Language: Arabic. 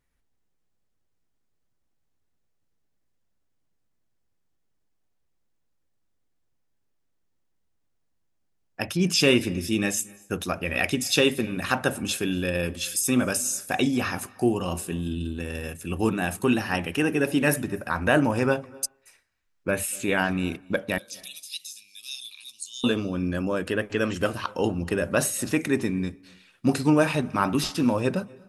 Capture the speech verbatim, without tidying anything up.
اكيد شايف ان في ناس تطلع، يعني اكيد شايف ان حتى في مش في ال- مش في السينما بس، في اي حاجه، في الكوره، في ال- في الغنى، في كل حاجه كده كده في ناس بتبقى عندها الموهبه. بس يعني ب- يعني ظالم، وان مو- كده كده مش بياخد حقهم وكده، بس فكره ان ممكن يكون واحد ما عندوش الموهبه